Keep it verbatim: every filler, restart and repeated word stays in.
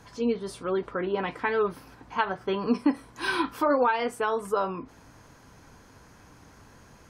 I think it's just really pretty, and I kind of have a thing for Y S L's um,